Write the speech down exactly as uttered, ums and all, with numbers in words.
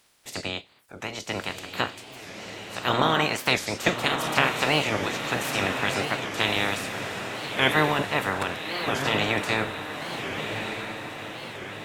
to be, but they just didn't get the cut. So El-Mani is facing two counts of tax evasion, which puts him in prison for ten years. Everyone, everyone, listening to YouTube,